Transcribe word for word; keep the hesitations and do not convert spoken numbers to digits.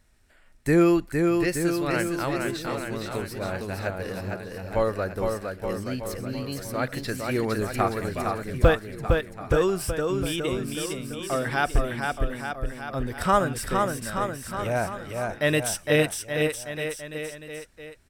Dude, dude, this dude, is what I, I wish I was one of those guys that had the, had the, part of like those elite meetings, so I could just hear what they're talking about. But but those those meetings are happening happening happening on the commons, commons, commons, yeah, yeah. And it's it's it's and it's and it's